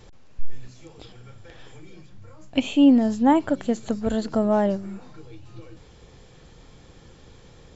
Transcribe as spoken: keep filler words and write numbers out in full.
афина знай как я с тобой разговариваю